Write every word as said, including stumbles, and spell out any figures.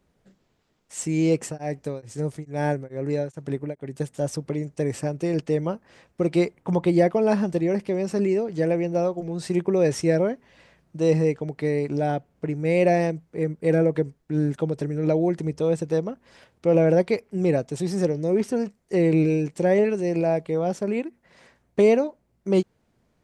Sí, exacto, Destino Final, me había olvidado de esta película que ahorita está súper interesante el tema, porque como que ya con las anteriores que habían salido, ya le habían dado como un círculo de cierre, desde como que la primera em- em- era lo que, l- como terminó la última y todo ese tema, pero la verdad que, mira, te soy sincero, no he visto el, el tráiler de la que va a salir, pero...